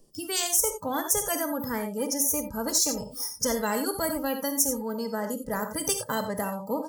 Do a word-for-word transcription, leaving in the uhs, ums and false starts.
कि वे ऐसे कौन से कदम उठाएंगे जिससे भविष्य में जलवायु परिवर्तन से होने वाली प्राकृतिक आपदाओं को